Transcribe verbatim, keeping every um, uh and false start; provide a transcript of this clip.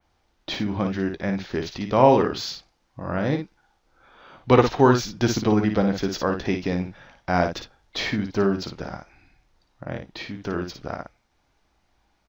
two hundred fifty dollars. All right. But of course, disability benefits are taken at two-thirds of that, right? Two-thirds of that.